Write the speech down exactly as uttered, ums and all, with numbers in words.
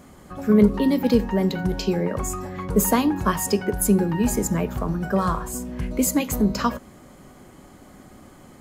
from an innovative blend of materials, the same plastic that single use is made from and glass. This makes them tough